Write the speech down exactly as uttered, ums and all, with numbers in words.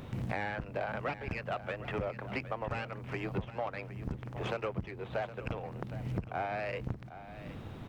and uh, wrapping it up into a complete memorandum for you this morning to send over to you this afternoon. I... I